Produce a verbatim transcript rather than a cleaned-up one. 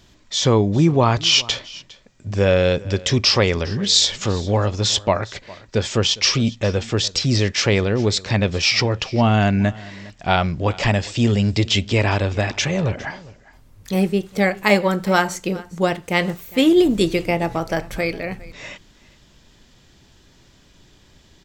So we watched the the two trailers for War of the Spark. The first tre- uh, the first teaser trailer was kind of a short one. Um, what kind of feeling did you get out of that trailer? Hey, Victor, I want to ask you, what kind of feeling did you get about that trailer?